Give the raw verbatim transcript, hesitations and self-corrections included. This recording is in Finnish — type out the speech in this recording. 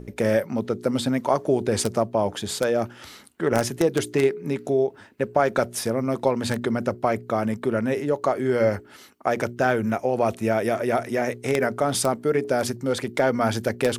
mutta tämmöisissä niin kuin akuuteissa tapauksissa ja kyllähän se tietysti niin kuin ne paikat, siellä on noin kolmekymmentä paikkaa, niin kyllä ne joka yö aika täynnä ovat ja, ja, ja, ja heidän kanssaan pyritään sitten myöskin käymään sitä